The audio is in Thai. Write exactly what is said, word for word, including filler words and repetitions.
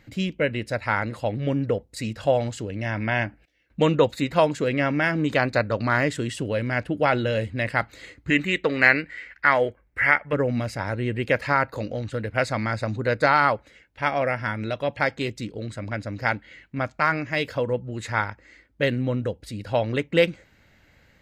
ที่ประดิษฐานของมณฑปสีทองสวยงามมากมณฑปสีทองสวยงามมากมีการจัดดอกไม้สวยๆมาทุกวันเลยนะครับพื้นที่ตรงนั้นเอาพระบรมสารีริกธาตุขององค์สมเด็จพระสัมมาสัมพุทธเจ้าพระอรหันต์แล้วก็พระเกจิองค์สำคัญสำคัญมาตั้งให้เคารพบูชาเป็นมณฑปสีทองเล็กๆ